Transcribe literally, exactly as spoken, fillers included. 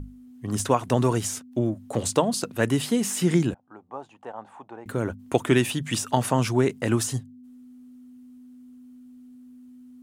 Une histoire d'Andoris, où Constance va défier Cyril, le boss du terrain de foot de l'école, pour que les filles puissent enfin jouer elles aussi.